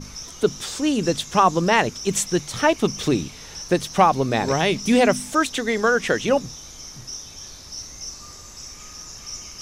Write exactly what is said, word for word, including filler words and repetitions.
the plea that's problematic. It's the type of plea that's problematic. Right. You had a first-degree murder charge. You don't